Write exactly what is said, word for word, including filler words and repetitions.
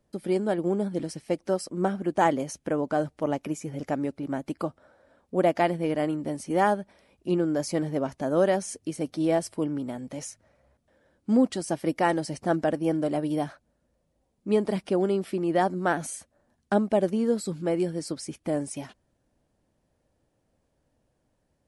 sufriendo algunos de los efectos más brutales provocados por la crisis del cambio climático. Huracanes de gran intensidad, inundaciones devastadoras y sequías fulminantes. Muchos africanos están perdiendo la vida, mientras que una infinidad más han perdido sus medios de subsistencia.